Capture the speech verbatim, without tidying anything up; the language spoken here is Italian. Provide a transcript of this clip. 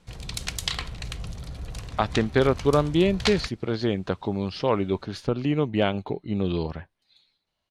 A temperatura ambiente si presenta come un solido cristallino bianco inodore.